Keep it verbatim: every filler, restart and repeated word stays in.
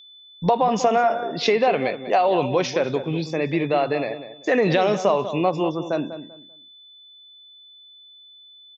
Baban sana şey der mi? Ya oğlum boş ver, dokuzuncu sene bir daha dene. Senin canın sağ olsun. Nasıl olsa sen